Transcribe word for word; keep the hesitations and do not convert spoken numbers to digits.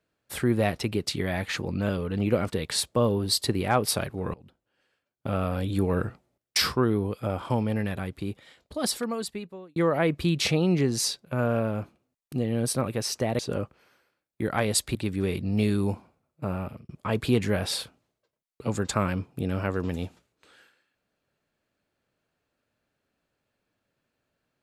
through that to get to your actual node, and you don't have to expose to the outside world uh, your true uh, home internet I P. Plus, for most people, your I P changes. Uh, you know, it's not like a static. So your I S P give you a new uh, I P address over time. You know, however many.